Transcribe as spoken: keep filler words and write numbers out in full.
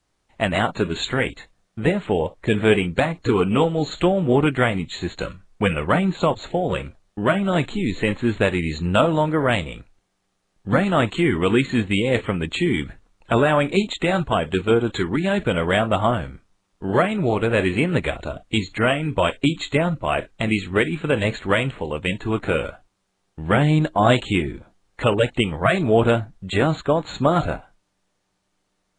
and out to the street, therefore converting back to a normal stormwater drainage system. When the rain stops falling, RainIQ senses that it is no longer raining. RainIQ releases the air from the tube, allowing each downpipe diverter to reopen around the home. Rainwater that is in the gutter is drained by each downpipe and is ready for the next rainfall event to occur. RainIQ. Collecting rainwater just got smarter.